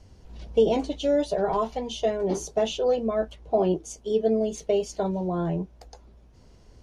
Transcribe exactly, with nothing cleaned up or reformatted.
The integers are often shown as specially marked points evenly spaced on the line.